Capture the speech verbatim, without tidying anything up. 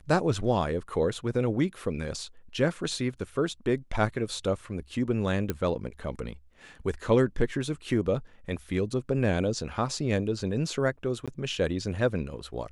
That was why, of course, within a week from this, Jeff received the first big packet of stuff from the Cuban Land Development Company, with colored pictures of Cuba and fields of bananas and haciendas and insurrectos with machetes and heaven knows what.